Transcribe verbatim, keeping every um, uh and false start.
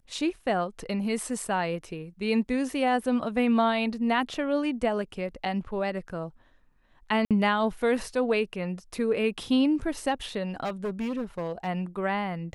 She felt in his society the enthusiasm of a mind naturally delicate and poetical, and now first awakened to a keen perception of the beautiful and grand.